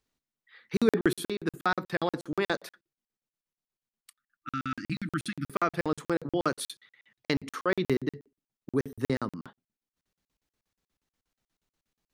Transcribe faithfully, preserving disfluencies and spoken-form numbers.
He who had received the five talents went. Uh, he who had received the five talents went at once and traded with them.